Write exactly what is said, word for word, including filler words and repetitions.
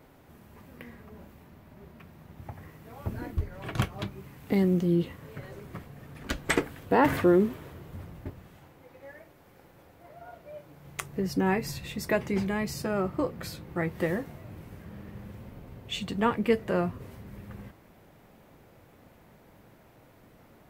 And the bathroom is nice. She's got these nice uh, hooks right there. She did not get the